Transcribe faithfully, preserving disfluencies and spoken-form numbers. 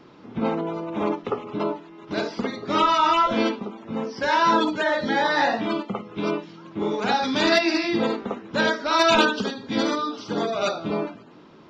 Let's recall some great men who have made their contribution